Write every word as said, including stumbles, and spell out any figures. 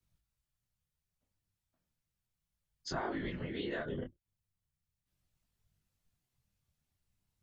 O sea, vivir mi vida, vivir